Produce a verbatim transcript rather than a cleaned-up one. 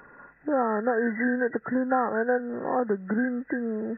Yeah, not easy, need to clean up, and then all the green thing